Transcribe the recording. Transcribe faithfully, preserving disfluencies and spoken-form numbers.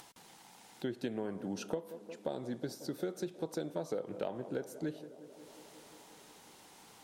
Durch den neuen Duschkopf sparen Sie bis zu vierzig Prozent Wasser und damit letztlich